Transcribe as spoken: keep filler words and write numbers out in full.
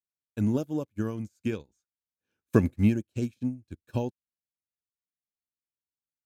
and level up your own skills, from communication to culture.